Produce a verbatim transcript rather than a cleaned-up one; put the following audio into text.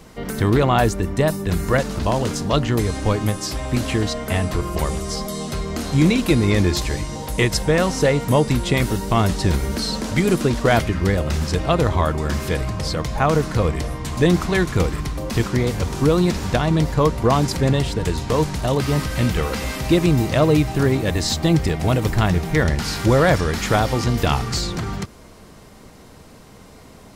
to realize the depth and breadth of all its luxury appointments, features, and performance. Unique in the industry, its fail-safe multi-chambered pontoons, beautifully crafted railings, and other hardware and fittings are powder-coated, then clear-coated to create a brilliant diamond coat bronze finish that is both elegant and durable, giving the L E three a distinctive one-of-a-kind appearance wherever it travels and docks.